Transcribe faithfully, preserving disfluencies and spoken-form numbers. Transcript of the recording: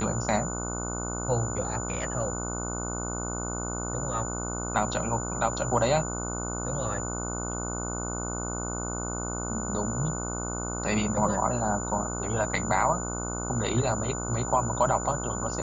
ánh sáng. Hù dọa kẻ thù, đúng không? Nào chọn một, nào chọn của đấy á? Đúng rồi. Đúng. Tại vì họ nói là có kiểu như là cảnh báo á, không để ý là mấy mấy con mà có độc á thường nó sẽ